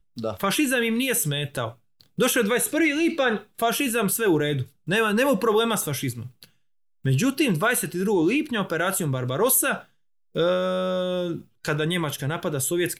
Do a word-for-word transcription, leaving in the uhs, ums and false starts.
Da. Fašizam im nije smetao. Došao je dvadeset prvi lipanj, fašizam sve u redu. Nema, nema problema s fašizmom. Međutim, dvadeset drugog lipnja operacijom Barbarossa, e, kada Njemačka napada sovjetski